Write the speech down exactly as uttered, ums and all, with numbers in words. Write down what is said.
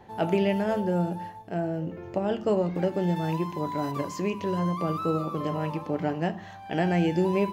அப்படி இல்லைன்னா அந்த பால்கோவா கூட கொஞ்சம் வாங்கி போடுறாங்க, ஸ்வீட் இல்லாத பால்கோவா கொஞ்சம் வாங்கி போடுறாங்க. ஆனால் நான் எதுவுமே